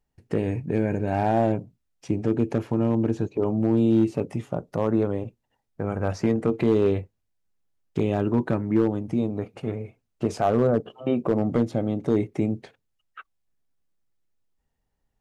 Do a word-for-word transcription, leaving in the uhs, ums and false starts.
Este, de verdad, siento que esta fue una conversación muy satisfactoria. Me, de verdad siento que, que algo cambió, ¿me entiendes? Que, que salgo de aquí con un pensamiento distinto.